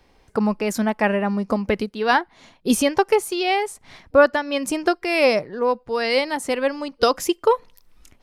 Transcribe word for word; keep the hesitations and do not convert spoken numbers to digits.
como que es una carrera muy competitiva, y siento que sí es, pero también siento que lo pueden hacer ver muy tóxico,